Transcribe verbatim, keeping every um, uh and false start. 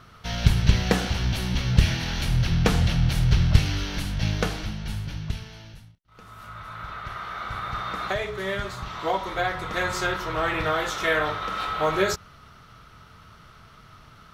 Hey fans, welcome back to Penn Central ninety-nine's channel. On this